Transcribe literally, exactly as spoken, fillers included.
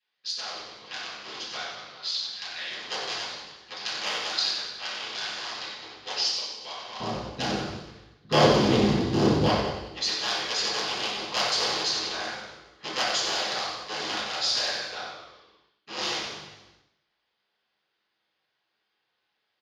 Sitä luuli, kun hän on tullut päivän kanssa, että hän ei ole ollut, mutta hän on asetettava nimenomaan niin kuin ostovapaa. Ja sitä mitä se niin kuin katsoi silleen hyväksyä ja ymmärtää se, että